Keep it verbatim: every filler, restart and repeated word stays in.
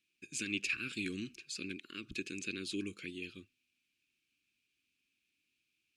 Sanitarium, sondern arbeitet an seiner Solokarriere.